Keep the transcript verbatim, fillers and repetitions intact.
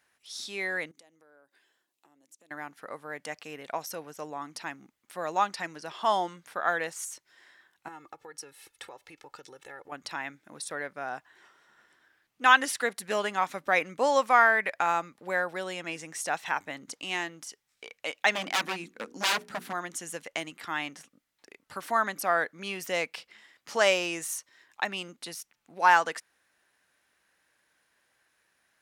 here in Denver um, that's been around for over a decade. It also was a long time, for a long time was a home for artists. Um, upwards of twelve people could live there at one time. It was sort of a nondescript building off of Brighton Boulevard um, where really amazing stuff happened. And I mean, every live performances of any kind, performance art, music, plays, I mean, just wild experience.